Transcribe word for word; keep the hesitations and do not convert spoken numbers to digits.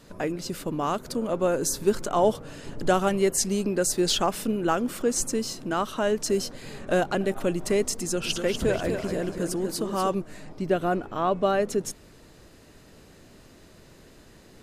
Eigentliche Vermarktung, aber es wird auch daran jetzt liegen, dass wir es schaffen, langfristig, nachhaltig äh, an der Qualität dieser Strecke, Strecke eigentlich eine Person, eine Person zu haben, die daran arbeitet.